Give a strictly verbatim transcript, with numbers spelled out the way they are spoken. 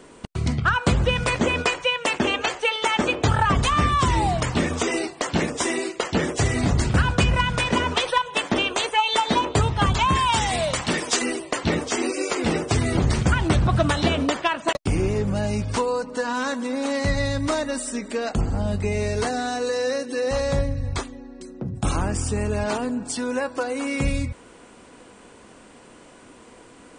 ఆశల అంచులపై